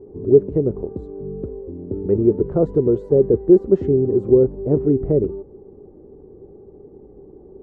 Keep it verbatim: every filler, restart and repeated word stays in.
with chemicals. Many of the customers said that this machine is worth every penny.